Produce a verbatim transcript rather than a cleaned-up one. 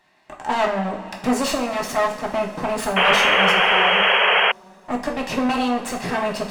um, positioning yourself could be putting some worship music on. It could be committing to coming to